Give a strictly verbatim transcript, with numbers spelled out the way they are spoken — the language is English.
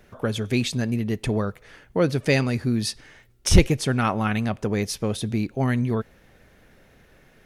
reservation that needed it to work, or it's a family whose tickets are not lining up the way it's supposed to be, or in your